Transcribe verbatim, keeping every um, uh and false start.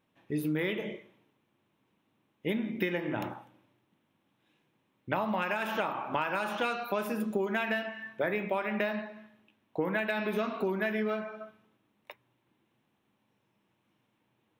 is made in Telangana. Now Maharashtra. Maharashtra first is Koyna Dam, very important dam. Koyna Dam is on Koyna River.